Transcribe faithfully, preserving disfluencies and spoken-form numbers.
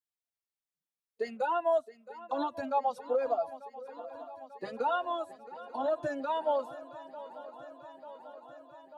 Tengamos o no tengamos pruebas, tengamos o no tengamos